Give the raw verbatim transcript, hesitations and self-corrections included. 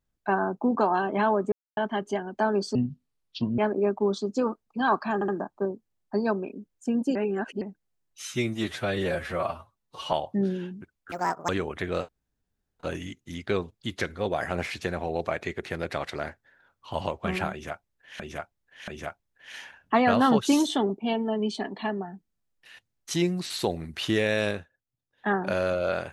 呃 Google 啊，然后我就知道他讲的到底是嗯这嗯，样的一个故事，就挺好看的，对，很有名，星际穿越。星际穿越是吧？好，嗯，如果我有这个呃一一个一整个晚上的时间的话，我把这个片子找出来，好好观赏一嗯，下，一下，一下。还有那种惊然后喜悚片呢，你喜欢看吗？惊悚片，啊，呃。